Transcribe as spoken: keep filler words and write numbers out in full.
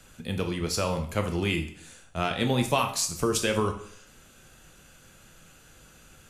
N W S L and cover the league. Uh, Emily Fox, the first ever